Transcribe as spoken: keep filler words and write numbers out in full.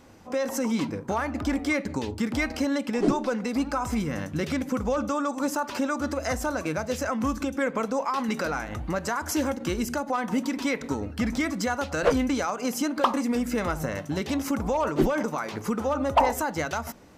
पैर शहीद। Point cricket को क्रिकेट खेलने के लिए दो बंदे भी काफी हैं, लेकिन फुटबॉल दो लोगों के साथ खेलोगे तो ऐसा लगेगा जैसे अमरूद के पेड़ पर दो आम निकल आए। मजाक से हटके इसका पॉइंट भी क्रिकेट को। क्रिकेट ज्यादातर इंडिया और एशियन कंट्रीज में ही फेमस है, लेकिन फुटबॉल वर्ल्ड वाइड। फुटबॉल में पैसा ज्यादा,